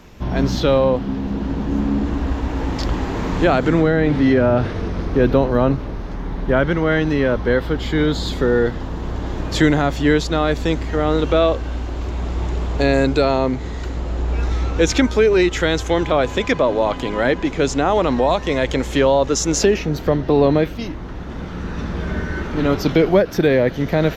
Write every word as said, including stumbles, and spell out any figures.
And so yeah, I've been wearing the uh yeah don't run yeah I've been wearing the uh, barefoot shoes for two and a half years now, I think, around and about, and um it's completely transformed how I think about walking, right? Because now when I'm walking, I can feel all the sensations from below my feet. You know, it's a bit wet today. I can kind of